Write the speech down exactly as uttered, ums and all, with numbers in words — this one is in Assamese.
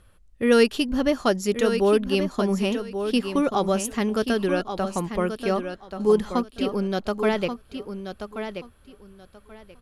ৰৈখিকভাৱে সজ্জিত ব'ৰ্ড গেমসমূহে শিশুৰ অৱস্থানগত দূৰত্ব সম্পৰ্কীয় বোধশক্তি উন্নত কৰা দেখা যায়।